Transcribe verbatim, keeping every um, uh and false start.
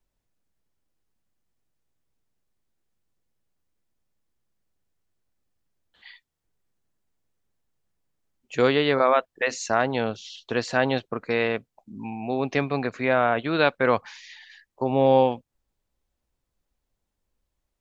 Yo ya llevaba tres años, tres años porque mm, hubo un tiempo en que fui a ayuda, pero como